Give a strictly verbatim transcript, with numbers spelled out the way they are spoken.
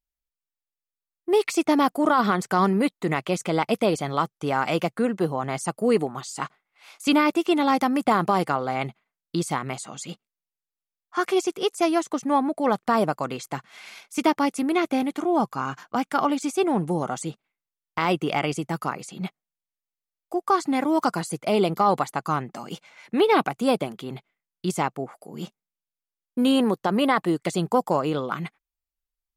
Miksi tämä kurahanska on myttynä keskellä eteisen lattiaa eikä kylpyhuoneessa kuivumassa? Sinä et ikinä laita mitään paikalleen, isä mesosi. Hakisit itse joskus nuo mukulat päiväkodista. Sitä paitsi minä teen nyt ruokaa, vaikka olisi sinun vuorosi. Äiti ärisi takaisin. Kukas ne ruokakassit eilen kaupasta kantoi? Minäpä tietenkin, isä puhkui. Niin, mutta minä pyykkäsin koko illan.